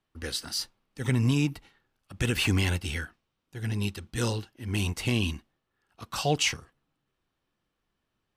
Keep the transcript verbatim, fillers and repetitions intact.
business. They're going to need a bit of humanity here. They're going to need to build and maintain a culture